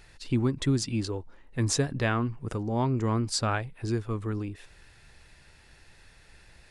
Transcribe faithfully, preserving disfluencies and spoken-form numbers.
He went to his easel and sat down with a long-drawn sigh as if of relief.